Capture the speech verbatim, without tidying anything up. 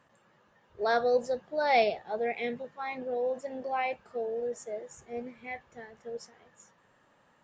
Levels of play: other amplifying roles in glycolysis and hepatocytes.